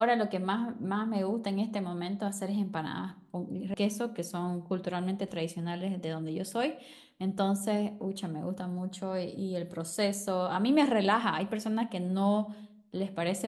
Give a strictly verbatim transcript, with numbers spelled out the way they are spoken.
Ahora lo que más, más me gusta en este momento hacer es empanadas con queso, que son culturalmente tradicionales de donde yo soy. Entonces, ucha, me gusta mucho y, y el proceso. A mí me relaja. Hay personas que no les parece